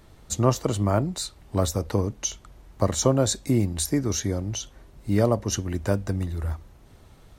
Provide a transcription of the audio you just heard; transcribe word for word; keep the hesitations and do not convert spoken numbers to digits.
Les nostres mans, les de tots, persones i institucions, hi ha la possibilitat de millorar.